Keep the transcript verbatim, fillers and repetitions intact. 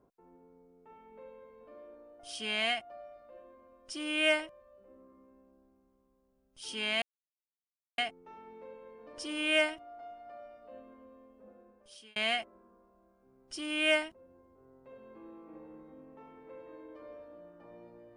学接学接学接